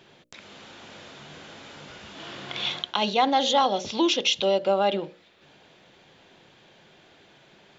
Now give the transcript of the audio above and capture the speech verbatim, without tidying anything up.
а я нажала слушать что я говорю